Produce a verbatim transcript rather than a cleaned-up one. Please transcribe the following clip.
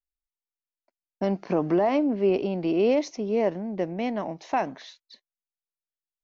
In probleem wie yn dy earste jierren de minne ûntvangst.